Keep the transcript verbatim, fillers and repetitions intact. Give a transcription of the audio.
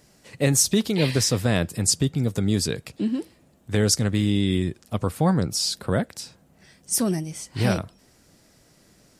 And speaking of this event and speaking of the music, mm-hmm. there's going to be a performance, correct? そうなんです。Yeah. はい